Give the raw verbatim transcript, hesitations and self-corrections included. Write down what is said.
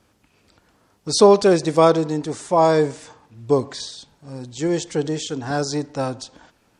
The Psalter is divided into five books. Uh, Jewish tradition has it that